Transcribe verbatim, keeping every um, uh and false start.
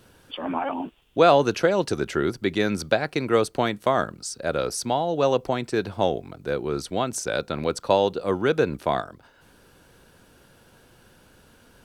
or my own. Well, the trail to the truth begins back in Grosse Pointe Farms at a small, well-appointed home that was once set on what's called a ribbon farm.